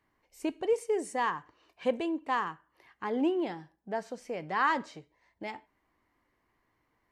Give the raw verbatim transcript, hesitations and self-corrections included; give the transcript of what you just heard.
Se precisar rebentar a linha da sociedade, né,